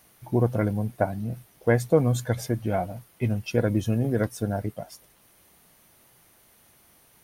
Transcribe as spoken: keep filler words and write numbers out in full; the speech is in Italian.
Sicuro tra le montagne, questo non scarseggiava, e non c'era bisogno di razionare i pasti.